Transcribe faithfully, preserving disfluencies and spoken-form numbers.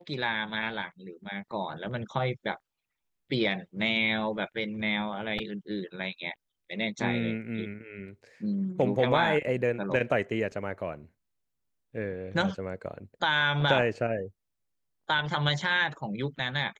กีฬามาหลังหรือมาก่อนแล้วมันค่อยแบบเปลี่ยนแนวแบบเป็นแนวอะไรอื่นๆอะไรเงี้ยไม่แน่ใจเลยผมผมว่าไอเดินเดินต่อยตีอาจจะมาก่อนเอออาจจะมาก่อนตามแบบใช่ใช่ตามธรรมชาติของยุคนั้นอ่ะ